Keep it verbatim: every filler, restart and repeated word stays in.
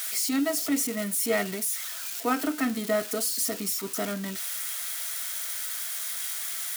elecciones presidenciales, cuatro candidatos se disputaron el